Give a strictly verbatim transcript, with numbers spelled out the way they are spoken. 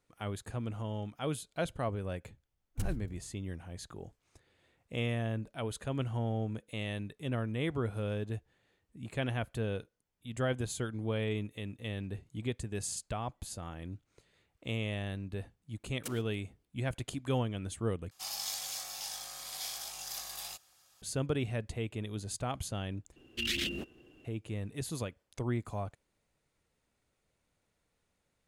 I was coming home. I was I was probably like I was maybe a senior in high school, and I was coming home. And in our neighborhood, you kind of have to you drive this certain way, and, and and you get to this stop sign, and you can't really you have to keep going on this road. Like somebody had taken it was a stop sign. Taken this was like three o'clock.